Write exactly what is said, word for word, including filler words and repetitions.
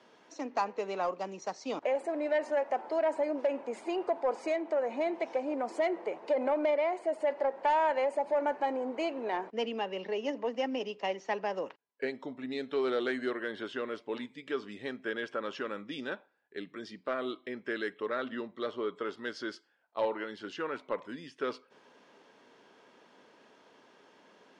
representante de la organización. Ese universo de capturas hay un veinticinco por ciento de gente que es inocente, que no merece ser tratada de esa forma tan indigna. Nerima del Reyes, Voz de América, El Salvador. En cumplimiento de la ley de organizaciones políticas vigente en esta nación andina, el principal ente electoral dio un plazo de tres meses a organizaciones partidistas